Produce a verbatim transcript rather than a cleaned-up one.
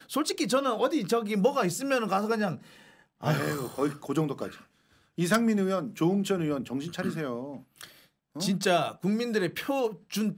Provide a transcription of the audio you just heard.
솔직히 저는 어디 저기 뭐가 있으면 가서 그냥 아유 거의 그 정도까지. 이상민 의원, 조응천 의원 정신 차리세요. 어? 진짜 국민들의 표 준